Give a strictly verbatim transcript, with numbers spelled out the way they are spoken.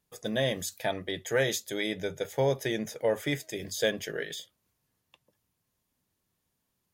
of the names can be traced to either the fourteenth or fifteenth centuries.